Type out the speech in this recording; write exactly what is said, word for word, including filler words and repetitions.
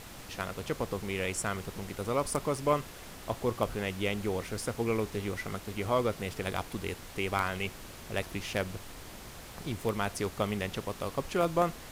és hát a csapatok mire is számíthatunk itt az alapszakaszban, akkor kapjon egy ilyen gyors összefoglalót, és gyorsan meg tudja hallgatni, és tényleg up-to-date-té válni a legfrissebb információkkal minden csapattal kapcsolatban.